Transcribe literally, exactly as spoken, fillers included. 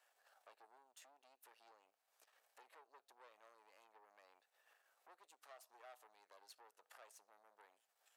like a wound too deep for healing. Then Coat looked away and only the anger remained. What could you possibly offer me that is worth the price of remembering?